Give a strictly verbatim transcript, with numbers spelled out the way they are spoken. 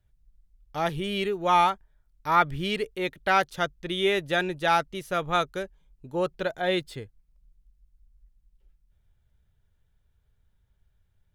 अहीर वा आभीर एकटा क्षत्रिय जनजातिसभक गोत्र अछि।